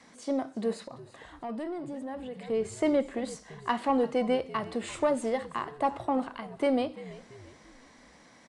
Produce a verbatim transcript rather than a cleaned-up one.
Estime de soi. En deux mille dix-neuf, j'ai créé S'aimer plus afin de t'aider à te choisir, à t'apprendre à t'aimer